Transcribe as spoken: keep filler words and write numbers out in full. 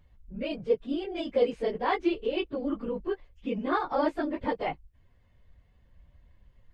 में यकीन नेईं करी सकदा जे एह् टूर ग्रुप किन्ना असंगठत ऐ।